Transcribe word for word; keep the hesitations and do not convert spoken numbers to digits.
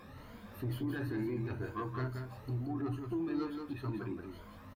Fisuras en grietas de rocas y muros húmedos y sombríos.